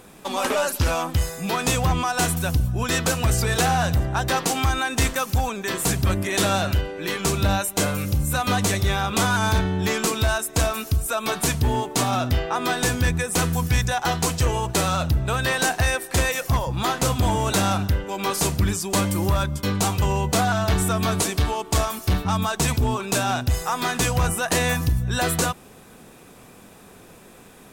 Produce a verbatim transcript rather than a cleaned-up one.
Rasta moni wa malasta ulibe mwaswela akapumana ndika kunde sipakela lilu lasta sama nyama lilu lasta sama tipopa amalemekeza kupita akuchoka donela F K O madomola koma so please watu watu amboba sama tipopa amajikonda amandi waza en lasta